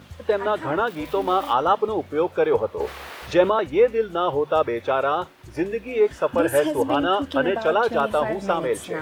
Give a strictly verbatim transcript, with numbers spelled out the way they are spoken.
તેમના ઘણા ગીતોમાં આલાપનો ઉપયોગ કર્યો હતો, જેમાં યે દિલ ના હોતા બેચારા, જિંદગી એક સફર હૈ સુહાના અને ચલા જાતા હું સામેલ છે.